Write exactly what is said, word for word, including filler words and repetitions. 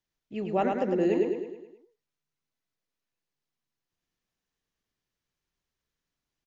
You want the moon?